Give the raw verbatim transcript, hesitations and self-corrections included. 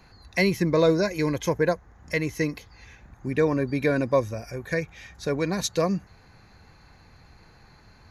Anything below that, you want to top it up. Anything, we don't want to be going above that, okay? So when that's done,